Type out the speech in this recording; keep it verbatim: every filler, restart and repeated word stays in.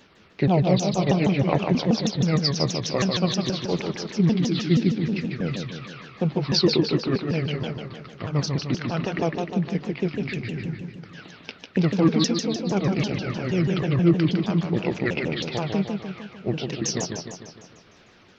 Von Professor Doktor in der Folgesitzung war der Mitarbeiter mit einer möglichen Antwort auf die Frage und der